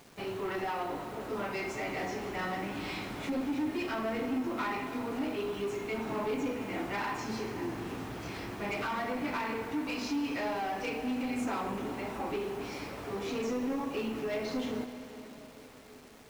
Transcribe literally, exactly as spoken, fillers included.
করে দাও, তোমার ওয়েবসাইট আছে কিনা, মানে সত্যি সত্যি আমাদের কিন্তু আরেকটু বললে এগিয়ে যেতে হবে যেখানে আমরা আছি সেখান থেকে, মানে আমাদেরকে আরেকটু বেশি টেকনিক্যালি সাউন্ড হতে হবে। তো সেই জন্য এই প্রয়াসটা